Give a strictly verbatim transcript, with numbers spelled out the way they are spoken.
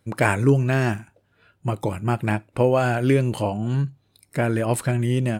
การล่วงหน้ามาก่อนมากนักเพราะว่าเรื่องของการเลย์ออฟครั้งนี้เนี่ย